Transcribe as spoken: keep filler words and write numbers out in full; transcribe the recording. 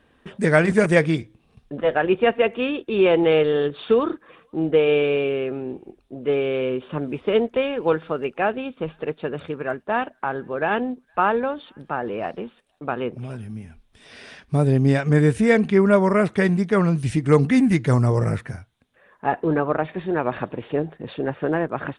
De Galicia hacia aquí. De Galicia hacia aquí y en el sur de, de San Vicente, Golfo de Cádiz, Estrecho de Gibraltar, Alborán, Palos, Baleares, Valencia. Madre mía, madre mía. Me decían que una borrasca indica un anticiclón. ¿Qué indica una borrasca? Una borrasca es una baja presión, es una zona de bajas